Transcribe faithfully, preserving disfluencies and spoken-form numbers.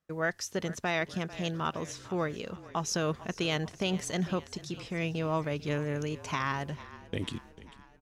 works that inspire campaign models for you. Also, at the end, thanks and hope to keep hearing you all regularly, Tad. Thank you.